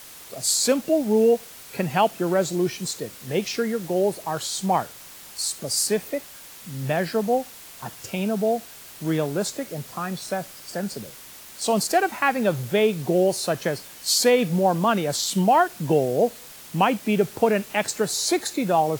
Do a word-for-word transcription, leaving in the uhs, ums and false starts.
A simple rule can help your resolution stick. Make sure your goals are SMART. Specific, measurable, attainable, realistic, and time sensitive. So instead of having a vague goal such as save more money, a SMART goal might be to put an extra sixty dollars